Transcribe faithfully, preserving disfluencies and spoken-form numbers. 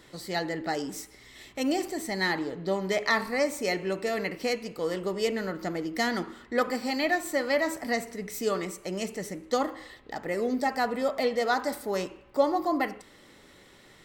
social del país. En este escenario, donde arrecia el bloqueo energético del gobierno norteamericano, lo que genera severas restricciones en este sector, la pregunta que abrió el debate fue ¿cómo convertir